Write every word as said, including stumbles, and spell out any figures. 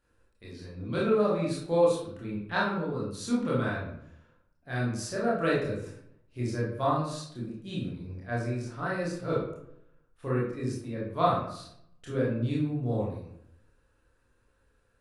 is in the middle of his course between Animal and Superman, and celebrateth his advance to the evening as his highest hope, for it is the advance to a new morning.